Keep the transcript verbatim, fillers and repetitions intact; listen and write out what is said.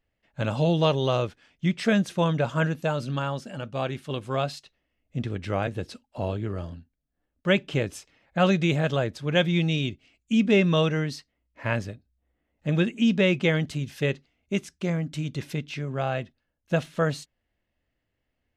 and a whole lot of love, you transformed one hundred thousand miles and a body full of rust into a drive that's all your own. Brake kits, L E D headlights, whatever you need, eBay Motors has it. And with eBay Guaranteed Fit, it's guaranteed to fit your ride the first